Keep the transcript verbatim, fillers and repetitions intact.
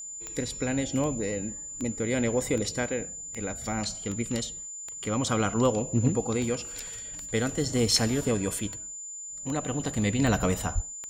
tres planes, ¿no? de mentoría de negocio, el Start, el Advanced y el Business, que vamos a hablar luego uh-huh. un poco de ellos. Pero antes de salir de AudioFit, una pregunta que me viene a la cabeza.